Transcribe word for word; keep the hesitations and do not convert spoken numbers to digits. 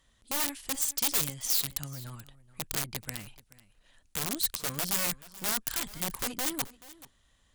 "You are fastidious, Chateau Renaud," replied Debray. "Those clothes are well cut and quite new."